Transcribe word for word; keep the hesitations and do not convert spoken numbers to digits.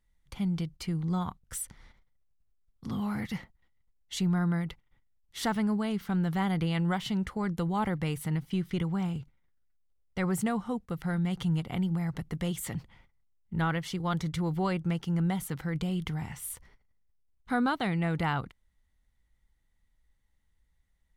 tended to locks. "Lord," she murmured, shoving away from the vanity and rushing toward the water basin a few feet away. There was no hope of her making it anywhere but the basin, not if she wanted to avoid making a mess of her day dress. Her mother, no doubt,